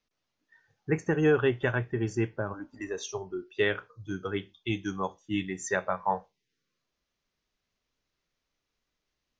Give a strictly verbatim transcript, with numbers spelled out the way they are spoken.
L'extérieur est caractérisé par l'utilisation de pierres, de briques et de mortiers laissés apparents.